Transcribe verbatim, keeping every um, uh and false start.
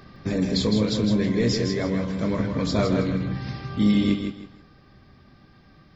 gente, somos, somos la iglesia, digamos, estamos responsables. Y